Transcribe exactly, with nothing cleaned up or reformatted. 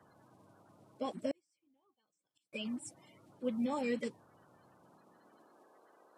But those who know about such things would know that